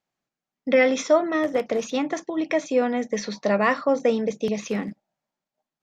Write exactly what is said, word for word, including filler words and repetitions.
Realizó más de trescientas publicaciones de sus trabajos de investigación.